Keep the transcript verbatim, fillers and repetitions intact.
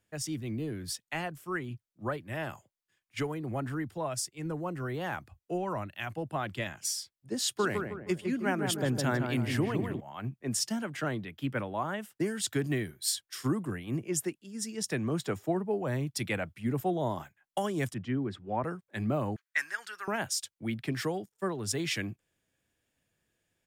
S Evening News ad-free right now. Join Wondery Plus in the Wondery app or on Apple Podcasts. This spring, spring if you'd if rather you'd spend time, time enjoying your lawn instead of trying to keep it alive, there's good news. TruGreen is the easiest and most affordable way to get a beautiful lawn. All you have to do is water and mow, and they'll do the rest. Weed control, fertilization,